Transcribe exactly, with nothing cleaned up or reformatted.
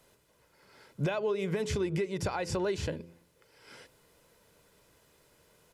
That will eventually get you to isolation.